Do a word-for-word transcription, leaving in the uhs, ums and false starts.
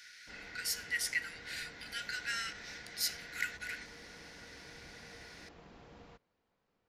動かすんですけど、お腹がそのぐるぐる